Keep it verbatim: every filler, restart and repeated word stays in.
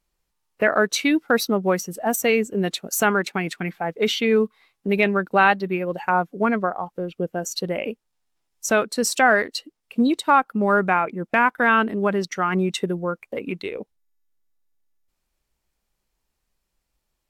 There are two Personal Voices essays in the t- summer twenty twenty-five issue, and again, we're glad to be able to have one of our authors with us today. So to start, can you talk more about your background and what has drawn you to the work that you do?